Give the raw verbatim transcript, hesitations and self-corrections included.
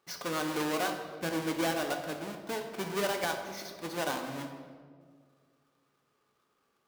Escono allora, per rimediare all'accaduto, che i due ragazzi si sposeranno.